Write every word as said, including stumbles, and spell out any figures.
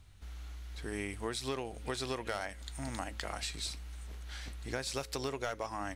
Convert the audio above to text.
Three. Where's the little? Where's the little guy? Oh my gosh, he's. You guys left the little guy behind.